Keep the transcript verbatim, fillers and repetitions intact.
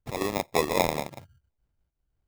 Hay una palabra